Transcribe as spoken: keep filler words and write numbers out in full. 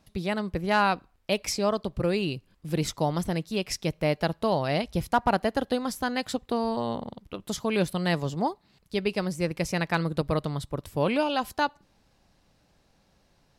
Πηγαίναμε, παιδιά, έξι ώρα το πρωί. Βρισκόμασταν εκεί έξι και τέταρτο, ε, και επτά παρατέταρτο ήμασταν έξω από το, το, το σχολείο, στον Εύωσμο. Και μπήκαμε στη διαδικασία να κάνουμε και το πρώτο μας πορτφόλιο, αλλά αυτά